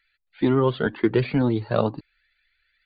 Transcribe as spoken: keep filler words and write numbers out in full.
Funerals are traditionally held